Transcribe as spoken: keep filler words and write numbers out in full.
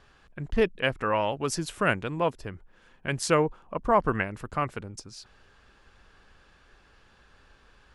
And Pitt, after all, was his friend and loved him, and so a proper man for confidences.